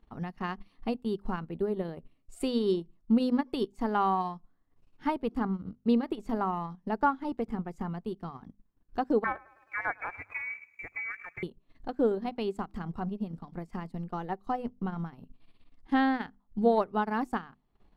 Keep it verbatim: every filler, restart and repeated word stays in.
นะคะให้ตีความไปด้วยเลยสี่มีมติชะลอให้ไปทำมีมติชะลอแล้วก็ให้ไปทำประชามติก่อนก็คือว่าก็คือให้ไปสอบถามความคิดเห็นของประชาชนก่อนแล้วค่อยมาใหม่ห้าโหวตวาระสาม